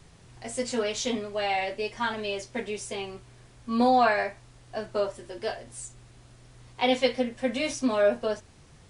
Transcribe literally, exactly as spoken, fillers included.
a situation where the economy is producing more of both of the goods. And if it could produce more of both,